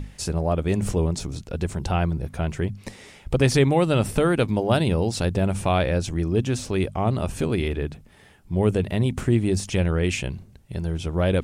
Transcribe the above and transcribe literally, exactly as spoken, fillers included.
and a lot of influence. It was a different time in the country. But they say more than a third of millennials identify as religiously unaffiliated, more than any previous generation. And there's a write-up